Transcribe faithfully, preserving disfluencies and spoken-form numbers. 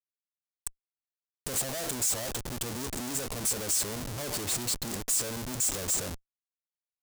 Der Verwaltungsrat kontrolliert in dieser Konstellation hauptsächlich die externen Dienstleister.